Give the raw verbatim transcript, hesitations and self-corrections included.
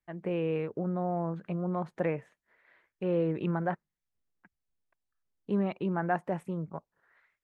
ante unos, en unos tres eh, y mandaste, y, me, y mandaste a cinco.